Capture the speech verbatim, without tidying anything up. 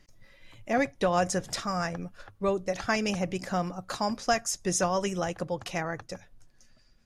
Eric Dodds of "Time" wrote that Jaime had become a "complex, bizarrely likable character".